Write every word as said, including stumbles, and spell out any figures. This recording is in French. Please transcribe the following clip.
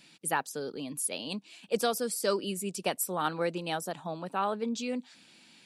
is absolutely insane. It's also so easy to get salon-worthy nails at home with Olive and June.